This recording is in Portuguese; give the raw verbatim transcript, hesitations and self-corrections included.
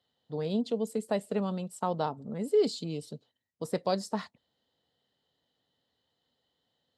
doente ou você está extremamente saudável, não existe isso. Você pode estar